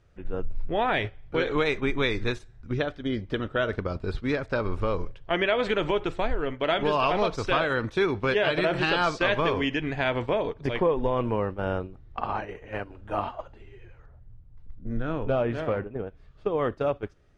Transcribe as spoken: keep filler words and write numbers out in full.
Good. Why? Wait, wait, wait, wait. This we have to be democratic about this. We have to have a vote. I mean, I was going to vote to fire him, but I'm well, just Well, I'll vote to fire him too, but yeah, I didn't but I'm just have upset a vote. That we didn't have a vote. To like, quote Lawnmower Man, I am God here. No. No, he's no. fired anyway. So our topics.